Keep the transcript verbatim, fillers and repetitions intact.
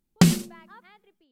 Push back and repeat.